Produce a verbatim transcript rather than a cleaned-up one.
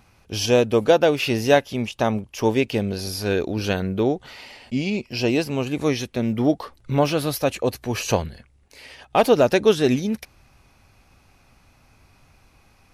że dogadał się z jakimś tam człowiekiem z urzędu i że jest możliwość, że ten dług może zostać odpuszczony. A to dlatego, że Link